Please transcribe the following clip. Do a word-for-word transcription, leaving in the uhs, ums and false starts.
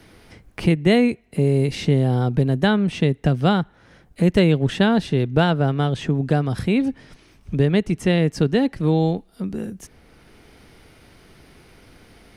כדי אה, שהבן אדם שטבע את הירושה, שבא ואמר שהוא גם אחיו, באמת יצא צודק, והוא